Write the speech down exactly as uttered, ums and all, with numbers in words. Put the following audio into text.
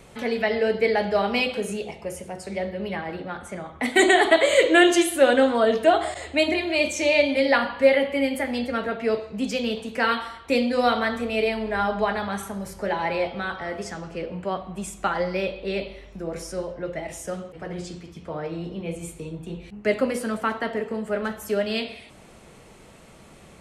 anche a livello dell'addome, così ecco se faccio gli addominali, ma se no non ci sono molto, mentre invece nell'upper tendenzialmente, ma proprio di genetica, tendo a mantenere una buona massa muscolare, ma eh, diciamo che un po' di spalle e dorso l'ho perso, quadricipiti poi inesistenti. Per come sono fatta per conformazione